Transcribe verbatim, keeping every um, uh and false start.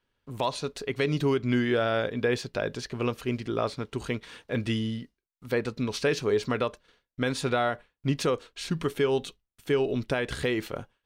was het... Ik weet niet hoe het nu uh, in deze tijd is. Ik heb wel een vriend die er laatst naartoe ging en die weet dat het nog steeds zo is, maar dat mensen daar niet zo super veel, veel om tijd geven.